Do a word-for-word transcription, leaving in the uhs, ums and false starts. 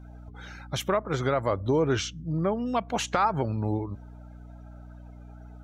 As próprias gravadoras não apostavam no